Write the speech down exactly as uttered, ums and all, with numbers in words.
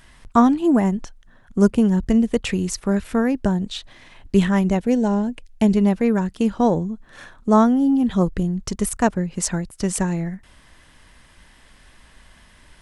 On he went, looking up into the trees for a furry bunch behind every log and in every rocky hole, longing and hoping to discover his heart's desire.